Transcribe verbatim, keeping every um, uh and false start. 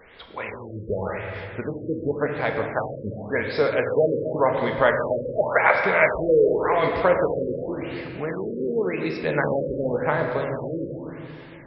It's way too boring. So this is a different type of fasting. So as well as too often we practice, oh, fasting, I feel, we're all impressive. When really we spend our time playing